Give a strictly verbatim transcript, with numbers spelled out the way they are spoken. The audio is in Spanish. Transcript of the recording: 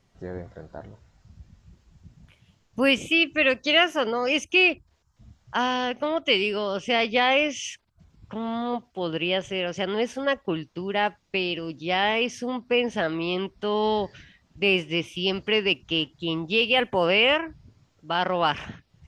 Debe de enfrentarlo. Pues sí, pero quieras o no, es que, ah, ¿cómo te digo? O sea, ya es, ¿cómo podría ser? O sea, no es una cultura, pero ya es un pensamiento desde siempre de que quien llegue al poder va a robar.